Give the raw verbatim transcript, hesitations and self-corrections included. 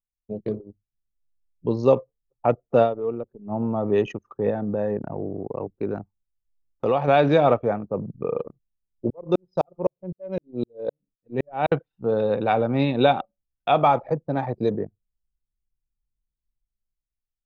لكن بالضبط، حتى بيقول لك إن هُم بيعيشوا في خيام باين أو أو كده، فالواحد عايز يعرف يعني طَب وبرضه نِفْسي أعرف أروح فين تاني ال اللي هي عارف العلمين لأ، أبعد حتّة ناحية ليبيا.